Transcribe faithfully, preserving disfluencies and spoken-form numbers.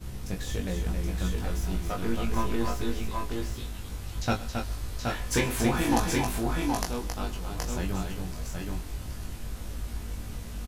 这个血泪嚟嘅真係發表演講表示，七七七政府希望政府希望都使用使用使用。